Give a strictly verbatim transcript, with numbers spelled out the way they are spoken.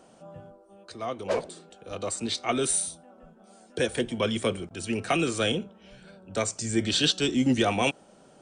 klar gemacht, ja, dass nicht alles perfekt überliefert wird. Deswegen kann es sein, dass diese Geschichte irgendwie am Anfang